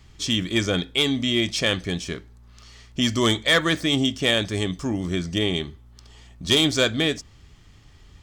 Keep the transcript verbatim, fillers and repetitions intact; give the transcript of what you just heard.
achieve is an N B A championship. He's doing everything he can to improve his game. James admits